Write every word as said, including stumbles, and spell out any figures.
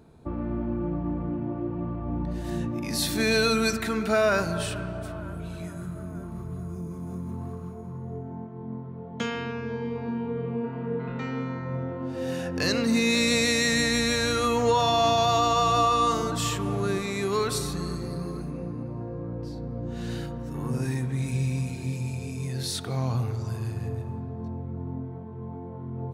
He's filled with compassion for you. And He'll wash away your sins, though they be as scarlet.